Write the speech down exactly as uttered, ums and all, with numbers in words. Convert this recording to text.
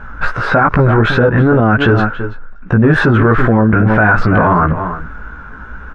The saplings were set into notches, the nooses were formed and fastened on.